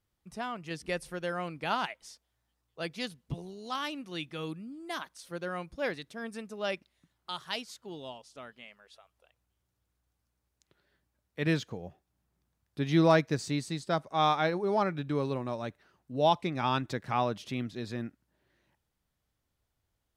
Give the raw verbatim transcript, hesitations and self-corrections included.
town just gets for their own guys. Like, just blindly go nuts for their own players. It turns into, like, a high school all-star game or something. It is cool. Did you like the C C stuff? Uh, I we wanted to do a little note, like, walking on to college teams isn't